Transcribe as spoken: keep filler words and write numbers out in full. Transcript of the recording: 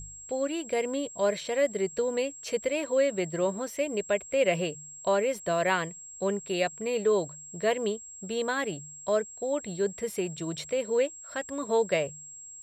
पूरी गर्मी और शरद ऋतु में छितरे हुए विद्रोहों से निपटते रहे, और इस दौरान, उनके अपने लोग, गर्मी, बीमारी, और कूट युद्ध से जूझते हुए ख़त्म हो गए.